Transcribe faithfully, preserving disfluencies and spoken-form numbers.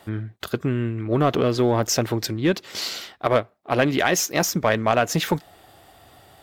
im dritten Monat oder so hat es dann funktioniert. Aber allein die eis- ersten beiden Male hat es nicht funktioniert.